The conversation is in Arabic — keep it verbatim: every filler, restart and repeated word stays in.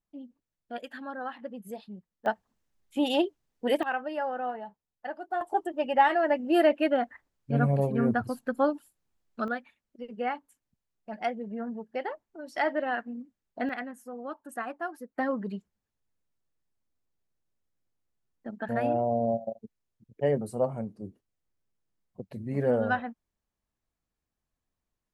فلقيتها مره واحده بتزحني، لا في ايه، ولقيت عربيه ورايا. انا كنت هتخطف يا جدعان وانا كبيره كده. يا يا رب نهار في اليوم ده ابيض. خفت خوف والله. رجعت، كان قلبي بينبض كده ومش قادره. انا انا صوتت ساعتها وسبتها وجريت. انت متخيل؟ آه، تخيل بصراحة انت كنت كبيرة. الواحد